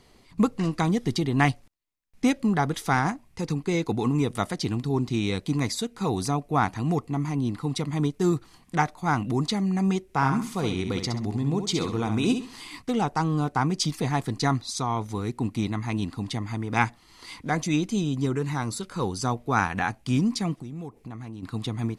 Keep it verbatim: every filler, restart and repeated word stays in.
mức cao nhất từ trước đến nay. Tiếp đà bứt phá, theo thống kê của Bộ Nông nghiệp và Phát triển Nông thôn thì kim ngạch xuất khẩu rau quả tháng một năm hai nghìn không trăm hai mươi tư đạt khoảng bốn trăm năm mươi tám phẩy bảy trăm bốn mươi mốt triệu đô la Mỹ, tức là tăng tám mươi chín phẩy hai phần trăm so với cùng kỳ năm hai nghìn không trăm hai mươi ba. Đáng chú ý thì nhiều đơn hàng xuất khẩu rau quả đã kín trong quý một năm hai nghìn không trăm hai mươi